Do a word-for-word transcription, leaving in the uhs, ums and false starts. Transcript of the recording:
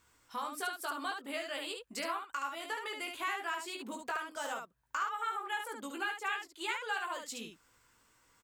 हम सब सहमत भेल रही जे हम आवेदन में देखायल राशिक भुगतान करब। आब अहाँ हमरा सँ दुगुना चार्ज किएक लऽ रहल छी?